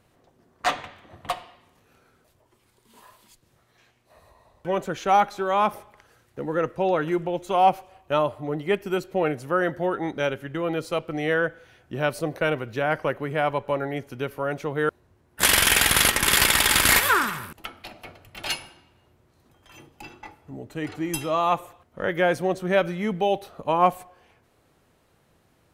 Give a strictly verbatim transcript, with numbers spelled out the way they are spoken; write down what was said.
Once our shocks are off, then we're going to pull our U-bolts off. Now, when you get to this point, it's very important that if you're doing this up in the air, you have some kind of a jack like we have up underneath the differential here. And we'll take these off. All right, guys, once we have the U-bolt off,